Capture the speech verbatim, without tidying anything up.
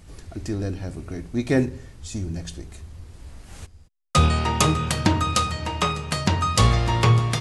Until then, have a great weekend. See you next week.